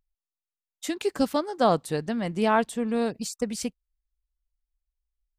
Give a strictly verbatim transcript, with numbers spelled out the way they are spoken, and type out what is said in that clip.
Çünkü kafanı dağıtıyor, değil mi? Diğer türlü işte bir şey